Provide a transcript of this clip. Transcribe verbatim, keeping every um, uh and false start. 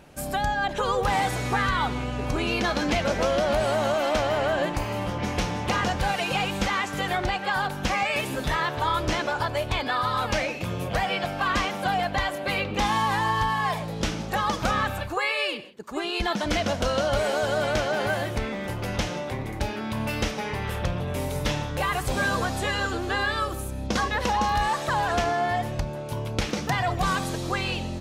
Stud who wears a crown, the queen of the neighborhood. Got a thirty-eight stashed in her makeup case, a lifelong member of the N R A. Ready to fight, so you best be good. Don't cross the queen, the queen of the neighborhood. Got a screw or two loose under her hood. You better watch the queen,